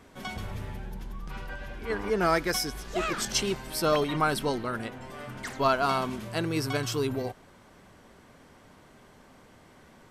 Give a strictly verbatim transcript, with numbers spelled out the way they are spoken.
You know, I guess it's it's cheap, so you might as well learn it. But um, enemies eventually will